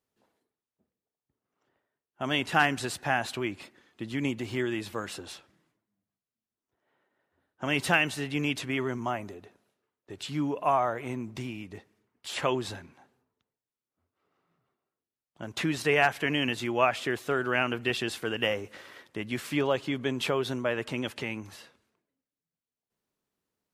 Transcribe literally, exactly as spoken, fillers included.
How many times this past week did you need to hear these verses? How many times did you need to be reminded that you are indeed chosen? On Tuesday afternoon, as you washed your third round of dishes for the day, did you feel like you've been chosen by the King of Kings?